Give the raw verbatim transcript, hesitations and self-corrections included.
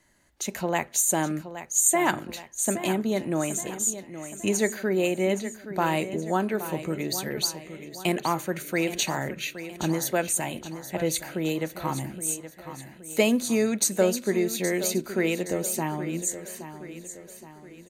to collect some to collect sound, collect some, sound ambient noises. some ambient noises. These are created, These are created by wonderful by producers wonderful and offered free of charge free of on this website on this that website. is Creative Commons. Creative Commons. Thank you to those Thank producers who created those sounds.